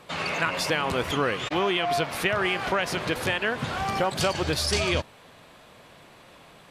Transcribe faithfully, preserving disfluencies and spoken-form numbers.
Knocks down the three. Williams, a very impressive defender, comes up with a steal.